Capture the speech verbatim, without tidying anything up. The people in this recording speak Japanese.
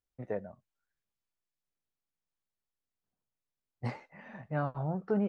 みたいな。いや、本当に